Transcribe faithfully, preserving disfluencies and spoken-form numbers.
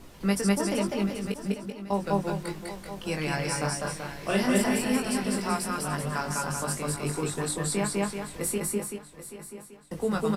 Me esimerkiksi Open-kirjailijassa oli hän ihan tosi haastavaa kanssa koskien ikuisuussuosia ja kummemmin